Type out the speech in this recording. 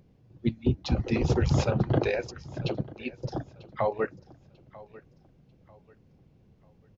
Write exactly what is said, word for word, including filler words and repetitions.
We need to defer some tasks to meet our